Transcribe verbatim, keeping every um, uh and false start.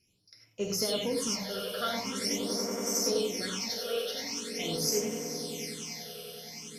Examples include countries, state legislatures, and cities.